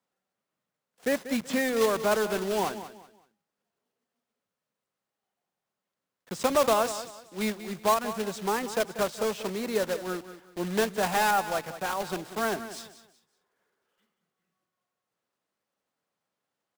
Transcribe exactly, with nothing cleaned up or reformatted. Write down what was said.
fifty-two are better than one. Because some of us, we, we've bought into this mindset because social media that we're, we're meant to have like a thousand friends.